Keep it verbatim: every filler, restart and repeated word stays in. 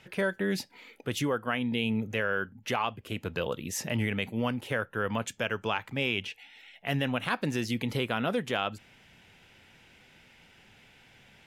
characters, but you are grinding their job capabilities, and you're going to make one character a much better black mage. And then what happens is you can take on other jobs.